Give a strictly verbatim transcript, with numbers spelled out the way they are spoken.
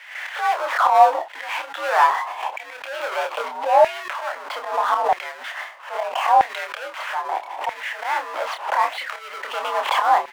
It was called the Hegira, and the date of it is very important to the Mohammedans, for their calendar dates from it, and for them it's practically the beginning of time.